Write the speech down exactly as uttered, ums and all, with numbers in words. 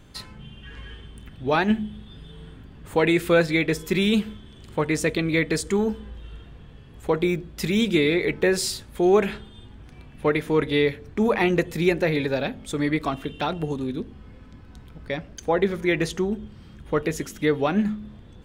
one, forty-first gate is three, forty-second gate is two, forty-three gate it is four, forty-four gate two and three anta helidare, so maybe conflict ಆಗಬಹುದು ಇದು. Okay, forty-fifth gate is two, forty-sixth gate one,